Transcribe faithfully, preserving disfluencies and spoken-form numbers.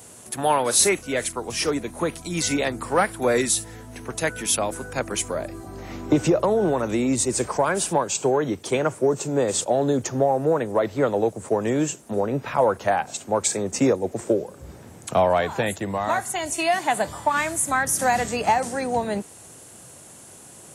Tomorrow, a safety expert will show you the quick, easy, and correct ways to protect yourself with pepper spray. If you own one of these, it's a crime-smart story you can't afford to miss. All new tomorrow morning right here on the Local four News Morning Powercast. Mark Santia, Local four. All right, thank you, Mark. Mark Santia has a crime-smart strategy every woman